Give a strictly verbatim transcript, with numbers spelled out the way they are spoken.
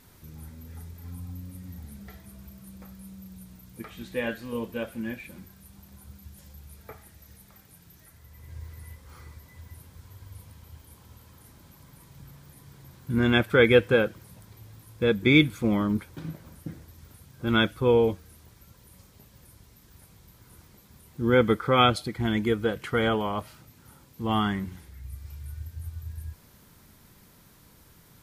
which just adds a little definition. And then after I get that that bead formed, then I pull the rib across to kind of give that trail off line.